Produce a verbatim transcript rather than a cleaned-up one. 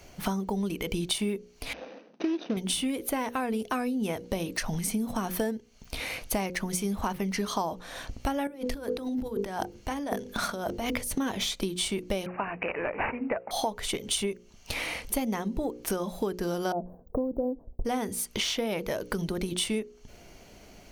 方公里的地区。这一选区在二零二一年被重新划分。在重新划分之后，巴拉瑞特东部的 Ballan 和 Baksmash 地区被划给了新的 Hawke 选区，在南部则获得了 Golden Plains Shire 的更多地区。